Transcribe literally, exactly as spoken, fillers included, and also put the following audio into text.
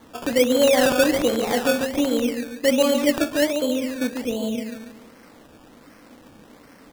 to the realization of the dream, the more difficult it is to dream.